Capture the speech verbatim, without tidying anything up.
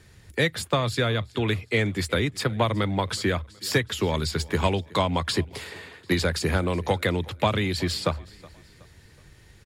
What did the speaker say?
ekstaasia ja tuli entistä itsevarmemmaksi ja seksuaalisesti halukkaammaksi. Lisäksi hän on kokenut Pariisissa